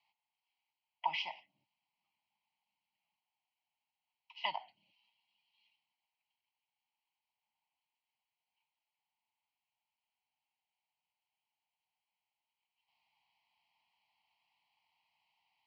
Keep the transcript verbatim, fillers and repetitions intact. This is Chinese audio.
不是。是的。